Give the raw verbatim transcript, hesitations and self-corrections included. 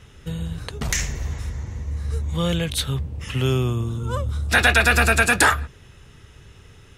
Violet's blue.